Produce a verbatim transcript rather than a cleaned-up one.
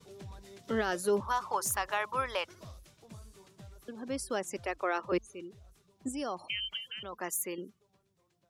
ৰাজহুৱা শৌচাগাৰবোৰ লেতেৰাভাৱে চোৱা চিতা কৰা হৈছিল, যি অসম্মানজনক আছিল।